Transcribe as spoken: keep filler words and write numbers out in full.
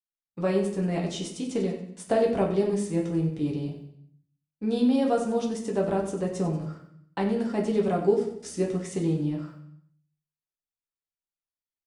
Воинственные очистители стали проблемой Светлой Империи. Не имея возможности добраться до темных, они находили врагов в светлых селениях.